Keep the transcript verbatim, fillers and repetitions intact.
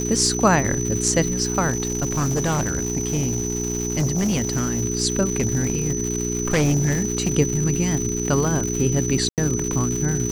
This squire had set his heart upon the daughter of the king, and many a time spoke in her ear, praying her to give him again the love he had bestowed upon her.